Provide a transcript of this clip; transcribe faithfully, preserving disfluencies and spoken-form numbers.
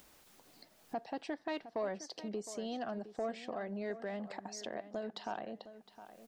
A petrified forest can be seen on the foreshore near Brancaster at low tide.